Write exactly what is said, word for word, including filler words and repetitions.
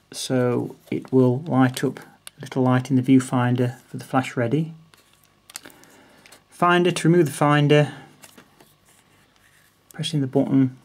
so it will light up a little light in the viewfinder for the flash ready. Finder, to remove the finder, pressing the button